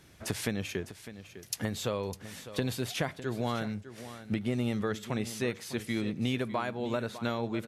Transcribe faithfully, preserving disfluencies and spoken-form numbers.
to finish it. To finish it. And so, Genesis chapter one, beginning in verse twenty-six. If you need a Bible, let us know. We've